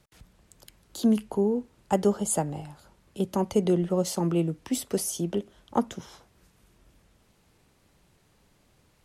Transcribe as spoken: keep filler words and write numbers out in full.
Kimiko adorait sa mère et tentait de lui ressembler le plus possible en tout.